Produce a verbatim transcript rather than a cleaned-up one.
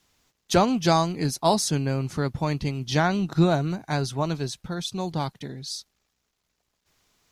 Zheng Zhang is also known for appointing Zhang Guan as one of his personal doctors.